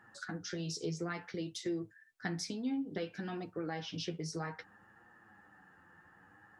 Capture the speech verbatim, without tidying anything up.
countries is likely to continue. The economic relationship is likely